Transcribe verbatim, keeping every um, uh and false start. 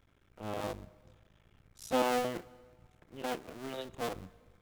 Um, so, you know, really important